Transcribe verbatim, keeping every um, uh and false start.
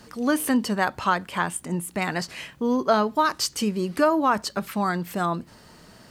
Listen to that podcast in Spanish. L- uh, watch T V. Go watch a foreign film.